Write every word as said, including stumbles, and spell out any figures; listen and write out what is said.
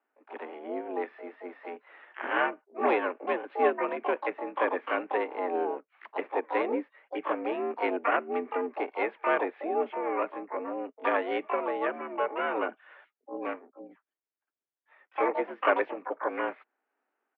Increíble, sí, sí, sí. Ah, bueno, bueno, sí es bonito, es interesante el este tenis y también el badminton que es parecido, solo lo hacen con un gallito, le llaman, ¿verdad? La, una- solo que ese esta vez un poco más